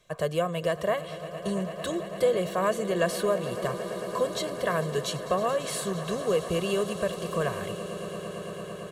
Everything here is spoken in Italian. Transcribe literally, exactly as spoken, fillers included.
di omega tre in tutte le fasi della sua vita, concentrandoci poi su due periodi particolari.